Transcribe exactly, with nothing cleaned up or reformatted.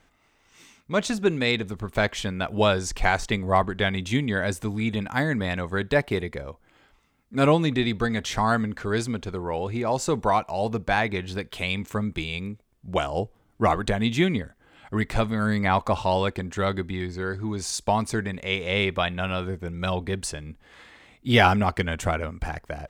Much has been made of the perfection that was casting Robert Downey Junior as the lead in Iron Man over a decade ago. Not only did he bring a charm and charisma to the role, he also brought all the baggage that came from being, well, Robert Downey Junior, a recovering alcoholic and drug abuser who was sponsored in A A by none other than Mel Gibson. Yeah, I'm not going to try to unpack that.